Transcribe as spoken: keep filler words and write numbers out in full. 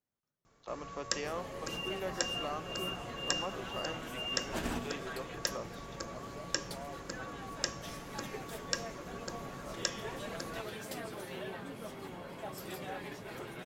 Damit war der von Spieler geplante dramatische Einstieg in die jedoch geplatzt.